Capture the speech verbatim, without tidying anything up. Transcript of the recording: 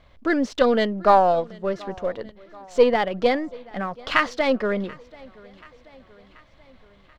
"Brimstone and gall," the voice retorted. "Say that again, and I'll cast anchor in you."